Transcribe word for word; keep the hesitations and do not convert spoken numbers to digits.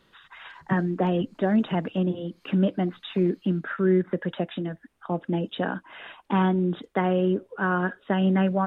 Um, they don't have any commitments to improve the protection of, of nature. And they are saying they want